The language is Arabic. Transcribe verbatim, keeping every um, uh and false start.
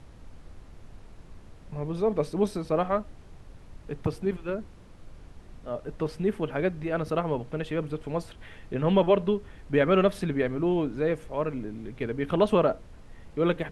ما هو بالظبط، اصل بص صراحه، التصنيف ده، آه، التصنيف والحاجات دي انا صراحه ما بقتنعش بيها بالذات في مصر. لان هم برضو بيعملوا نفس اللي بيعملوه زي في حوار ال- ال- كده، بيخلصوا ورق، يقول لك